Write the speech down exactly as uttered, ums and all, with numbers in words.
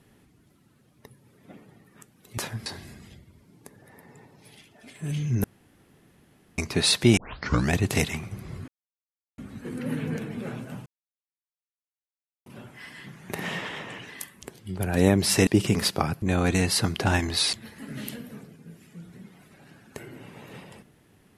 To speak or meditating. But I am speaking spot. No, it is sometimes.